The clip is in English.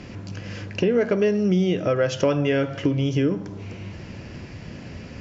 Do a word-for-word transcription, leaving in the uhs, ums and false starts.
can you recommend me a restaurant near Clunny Hill